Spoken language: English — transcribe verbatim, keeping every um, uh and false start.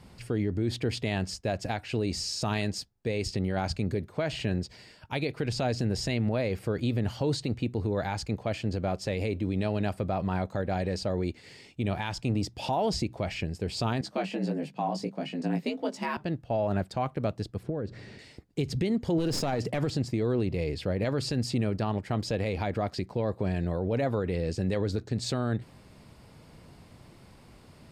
for your booster stance that's actually science-based and you're asking good questions, I get criticized in the same way for even hosting people who are asking questions about, say, hey, do we know enough about myocarditis? Are we, you know, asking these policy questions? There's science questions and there's policy questions. And I think what's happened, Paul, and I've talked about this before, is it's been politicized ever since the early days, right? Ever since, you know, Donald Trump said, hey, hydroxychloroquine or whatever it is, and there was the concern